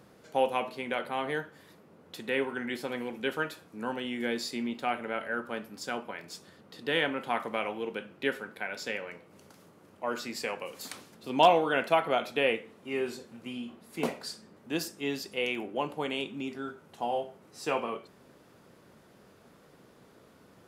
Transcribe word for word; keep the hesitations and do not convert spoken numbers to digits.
Paul Topic King dot com here. Today we're going to do something a little different. Normally you guys see me talking about airplanes and sailplanes. Today I'm going to talk about a little bit different kind of sailing. R C sailboats. So the model we're going to talk about today is the Phoenix. This is a one point eight meter tall sailboat.